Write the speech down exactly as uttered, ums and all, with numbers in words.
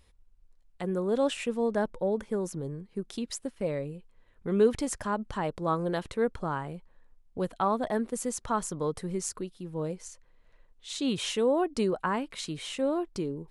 And the little shriveled-up old hillsman who keeps the ferry removed his cob pipe long enough to reply, with all the emphasis possible to his squeaky voice, "She sure do, Ike, she sure do."